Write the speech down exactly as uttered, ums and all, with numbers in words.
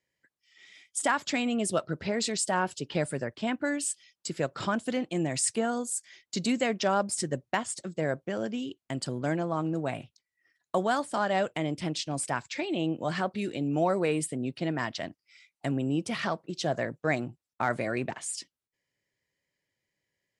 Staff training is what prepares your staff to care for their campers, to feel confident in their skills, to do their jobs to the best of their ability, and to learn along the way. A well thought out and intentional staff training will help you in more ways than you can imagine, and we need to help each other bring our very best.